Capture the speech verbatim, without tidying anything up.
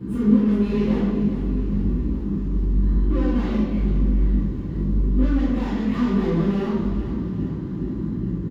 ฉันอยู่ตรงนี้ด้วยกันเรื่องไหนเรื่องมันกลายเป็นข่าวใหญ่มาแล้ว